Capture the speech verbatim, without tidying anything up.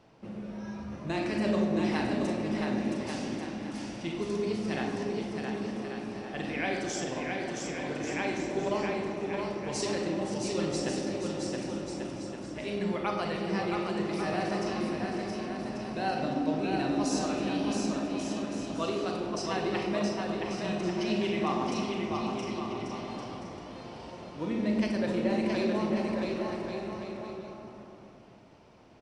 ما كتبه المحافظ في كتبه الثلاث الرعاية الصغرى والرعاية الكبرى وصلة المفصل والمستفتي، فإنه عقد في هذه الرسالة بابا طويلا فصل فيه طريقة أصحاب أحمد في توجيه العبارة. وممن كتب في ذلك أيضا